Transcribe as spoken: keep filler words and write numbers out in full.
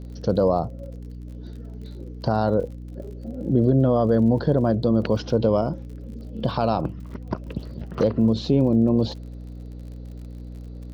কষ্ট দেওয়া, তার বিভিন্নভাবে মুখের মাধ্যমে কষ্ট দেওয়া এটা হারাম। এক মুসলিম অন্য মুসলিম